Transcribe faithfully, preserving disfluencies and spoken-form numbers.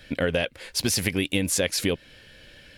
or that specifically insects feel.